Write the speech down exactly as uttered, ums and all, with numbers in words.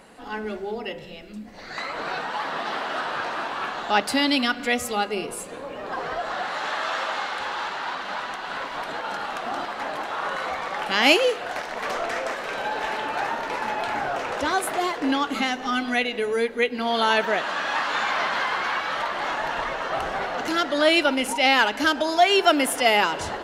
I rewarded him by turning up dressed like this. Hey? Does that not have "I'm ready to root" written all over it? I can't believe I missed out. I can't believe I missed out.